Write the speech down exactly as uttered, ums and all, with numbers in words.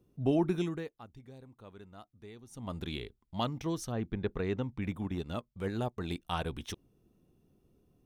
ബോർഡുകളുടെ അധികാരം കവരുന്ന ദേവസ്വം മന്ത്രിയെ മൺട്രോ സാഹിബിന്റെ പ്രേതം പിടികൂടിയെന്ന് വെള്ളാപ്പള്ളി ആരോപിച്ചു